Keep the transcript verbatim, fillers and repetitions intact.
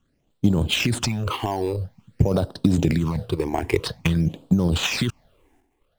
you know, shifting how product is delivered to the market and, you know, shift